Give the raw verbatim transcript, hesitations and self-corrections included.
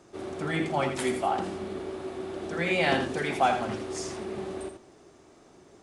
three point three five. three and thirty-five hundredths.